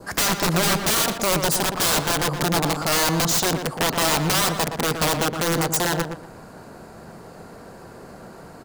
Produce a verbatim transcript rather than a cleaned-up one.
Кстати, в до сорока бойових броньованих машин піхота «Мантер» приїхала до України. Це